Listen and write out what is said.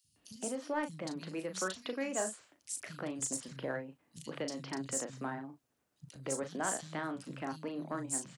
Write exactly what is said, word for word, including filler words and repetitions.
"It is like them to be the first to greet us," exclaimed Missus Carey, with an attempt at a smile. But there was not a sound from Kathleen or Nancy.